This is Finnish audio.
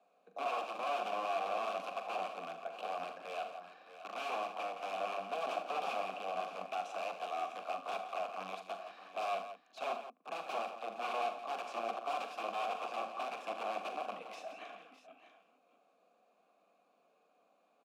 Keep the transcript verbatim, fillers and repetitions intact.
satakaksikymmentä kilometriä rauhankaupalla noin tuhannen kilometrin päässä Etelä-Afrikan kaupungista. Se on rakentettu vuonna kahdeksankymmentäkahdeksan vai kahdeksankymmentäyhdeksän.